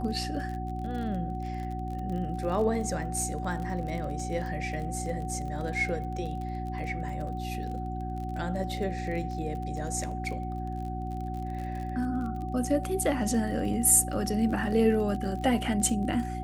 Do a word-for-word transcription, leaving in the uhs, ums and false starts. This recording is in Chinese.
故事了。嗯嗯，主要我很喜欢奇幻，它里面有一些很神奇很奇妙的设定，还是蛮有趣的，然后它确实也比较小众。嗯，我觉得听起来还是很有意思，我决定把它列入我的待看清单。